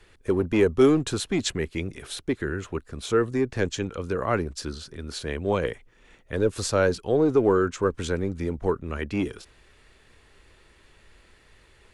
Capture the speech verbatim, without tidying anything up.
It would be a boon to speech-making if speakers would conserve the attention of their audiences in the same way, and emphasize only the words representing the important ideas.